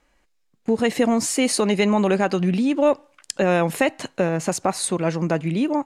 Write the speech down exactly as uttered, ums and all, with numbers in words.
Pour référencer son événement dans le cadre du livre, euh, en fait, euh, ça se passe sur l'agenda du livre.